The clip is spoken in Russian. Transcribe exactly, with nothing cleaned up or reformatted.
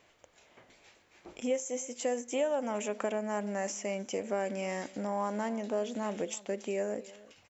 Если сейчас сделана уже коронарное сентирование, но она не должна быть, что делать?